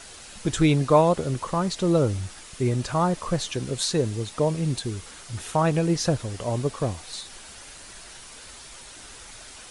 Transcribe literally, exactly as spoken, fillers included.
Between God and Christ alone, the entire question of sin was gone into and finally settled on the cross.